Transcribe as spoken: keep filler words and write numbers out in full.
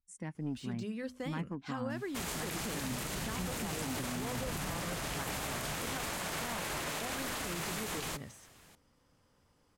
Stephanie Blake. You do your thing. Michael Brown. However you participate. Shopify is the global commerce platform. It helps you sell every stage of your business.